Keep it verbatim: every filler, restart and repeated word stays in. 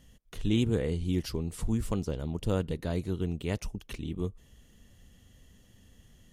Klebe erhielt schon früh von seiner Mutter, der Geigerin Gertrud Klebe,